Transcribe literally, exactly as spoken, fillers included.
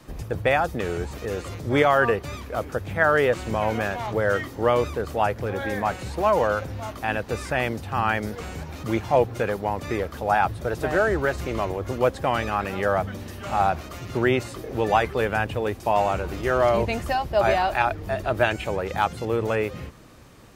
The bad news is we are at a, a precarious moment where growth is likely to be much slower, and at the same time, we hope that it won't be a collapse. But it's a very risky moment with what's going on in Europe. Uh, Greece will likely eventually fall out of the euro. Do you think so? They'll be out? Uh, eventually, absolutely.